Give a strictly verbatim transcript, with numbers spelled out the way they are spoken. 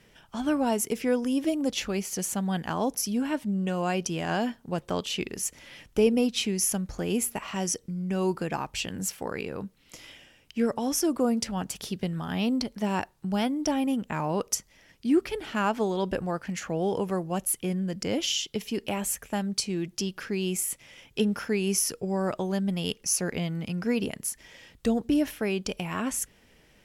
Otherwise, if you're leaving the choice to someone else, you have no idea what they'll choose. They may choose some place that has no good options for you. You're also going to want to keep in mind that when dining out, you can have a little bit more control over what's in the dish if you ask them to decrease, increase, or eliminate certain ingredients. Don't be afraid to ask.